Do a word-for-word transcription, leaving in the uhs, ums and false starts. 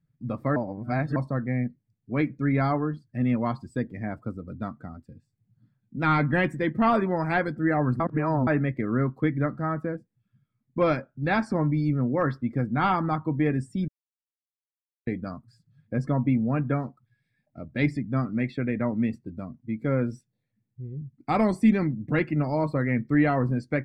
the first All-Star game, wait three hours, and then watch the second half because of a dunk contest. Now, granted, they probably won't have it three hours long. They'll probably make it a real quick dunk contest. But that's going to be even worse because now I'm not going to be able to see dunks. That's going to be one dunk, a basic dunk. Make sure they don't miss the dunk because mm-hmm. I don't see them breaking the All-Star game three hours and expect